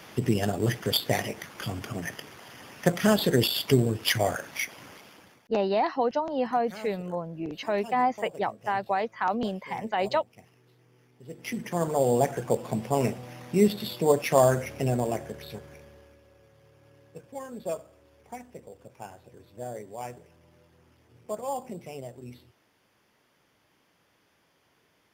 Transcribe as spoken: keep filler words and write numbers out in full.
to be an electrostatic component. Capacitors store charge. 爺爺好鍾意去屯門漁翠街食油炸鬼炒麵艇仔粥。Is a two-terminal electrical component used to store charge in an electric circuit. The forms of practical capacitors vary widely, but all contain at least